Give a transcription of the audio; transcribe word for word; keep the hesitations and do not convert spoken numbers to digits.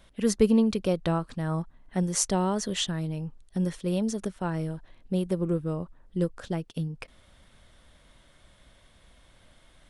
It was beginning to get dark now, and the stars were shining, and the flames of the fire made the river look like ink.